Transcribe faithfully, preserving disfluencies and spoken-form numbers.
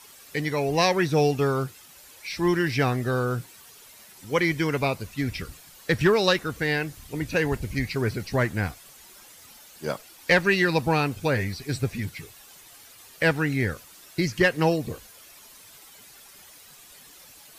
and you go, well, Lowry's older, Schroeder's younger. What are you doing about the future? If you're a Laker fan, let me tell you what the future is. It's right now. Yeah. Every year LeBron plays is the future. Every year. He's getting older.